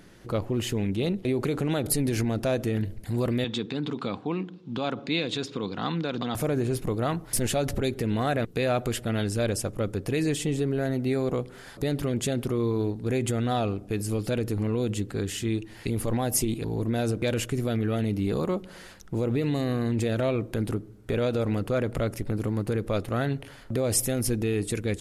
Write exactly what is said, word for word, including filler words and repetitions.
Cahul și Ungheni. Eu cred că nu mai puțin de jumătate vor merge pentru Cahul doar pe acest program, dar în afară de acest program sunt și alte proiecte mari. Pe apă și canalizare sunt aproape treizeci și cinci de milioane de euro. Pentru un centru regional pe dezvoltare tehnologică și informații urmează iarăși câteva milioane de euro. Vorbim în general pentru perioada următoare, practic pentru următorii patru ani, de o asistență de circa